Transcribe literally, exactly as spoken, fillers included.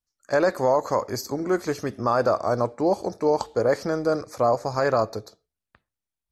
Alec Walker ist unglücklich mit Maida, einer durch und durch berechnenden Frau, verheiratet.